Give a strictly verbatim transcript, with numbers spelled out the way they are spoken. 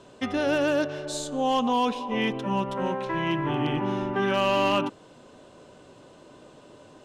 でそのひとときに宿